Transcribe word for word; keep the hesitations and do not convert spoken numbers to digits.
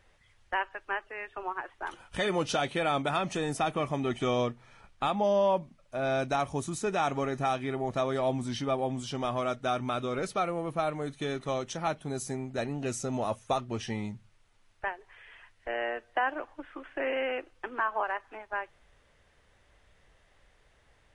در خدمت شما هستم. خیلی متشکرم. به همچنین سرکار خانم دکتر، اما در خصوص درباره تغییر محتوای آموزشی و آموزش مهارت در مدارس برای ما بفرمایید که تا چه حد تونستین در این قصه موفق باشین؟ بله، در خصوص مهارت محور